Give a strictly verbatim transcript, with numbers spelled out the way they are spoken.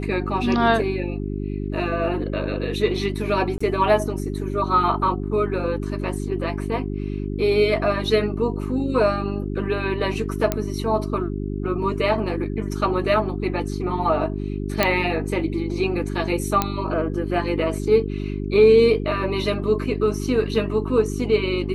que quand j'habitais... Ouais. Euh, euh, euh, j'ai, j'ai toujours habité dans l'Est, donc c'est toujours un, un pôle euh, très facile d'accès. Et euh, j'aime beaucoup euh, le, la juxtaposition entre le, le moderne, le ultra-moderne, donc les bâtiments euh, très... les buildings très récents, euh, de verre et d'acier. Et, euh, mais j'aime beaucoup aussi, j'aime beaucoup aussi les, les